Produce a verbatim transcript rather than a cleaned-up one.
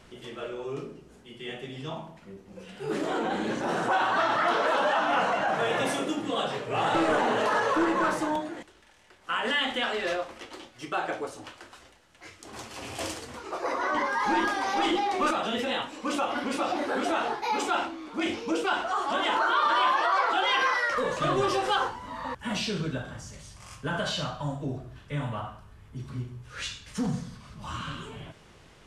Il était valeureux, il était intelligent. Il était surtout courageux. Tous les poissons à l'intérieur du bac à poissons. Oui, oui, bouge pas, j'en ai fait rien. Bouge pas, bouge pas, bouge pas, bouge pas. Oui, bouge pas, j'en ai, j'en ai, j'en ai. Ne bouge pas. Un cheveu de la princesse l'attacha en haut et en bas. Et puis, fouf.